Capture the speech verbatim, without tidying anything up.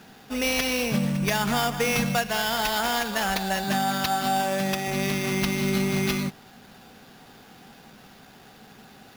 में यहाँ बेपदा ला ला ला